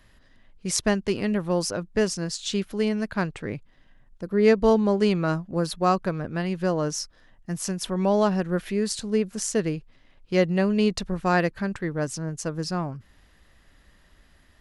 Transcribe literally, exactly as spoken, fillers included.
He spent the intervals of business chiefly in the country. The agreeable Melema was welcome at many villas, and since Romola had refused to leave the city, he had no need to provide a country residence of his own.